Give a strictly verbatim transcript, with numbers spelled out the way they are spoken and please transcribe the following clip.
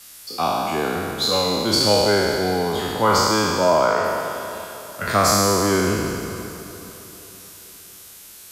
uh, gym. So this topic was requested by a Casanova